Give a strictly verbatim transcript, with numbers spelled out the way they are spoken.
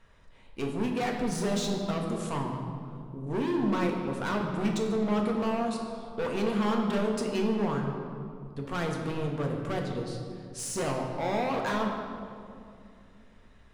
If we got possession of the farm, we might, without breach of the market laws or any harm done to anyone, the price being but a prejudice, sell all our